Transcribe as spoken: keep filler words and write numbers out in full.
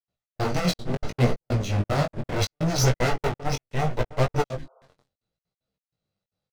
El disc no té en Gilmar resenyes de caràcter positiu per part de la crítica.